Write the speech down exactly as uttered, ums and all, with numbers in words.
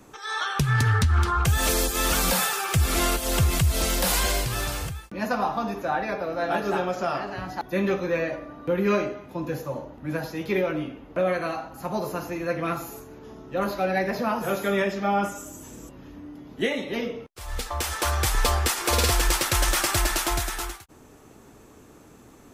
皆様本日はありがとうございました。ありがとうございました。ありがとうございました。全力でより良いコンテストを目指していけるように我々がサポートさせていただきます。よろしくお願いいたします。よろしくお願いします。イエイイエイ。